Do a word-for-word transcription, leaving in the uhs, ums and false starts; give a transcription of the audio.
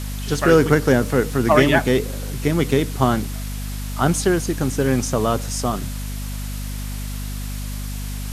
Just really quickly, for, for the oh, game, yeah. week eight, game week eight punt, I'm seriously considering Salah to Son.